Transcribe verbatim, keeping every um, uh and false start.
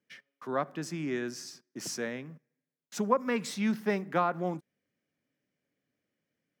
corrupt as he is, is saying. So what makes you think God won't